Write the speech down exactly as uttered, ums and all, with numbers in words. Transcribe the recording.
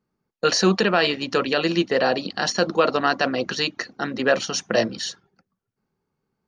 El seu treball editorial i literari ha estat guardonat a Mèxic amb diversos premis.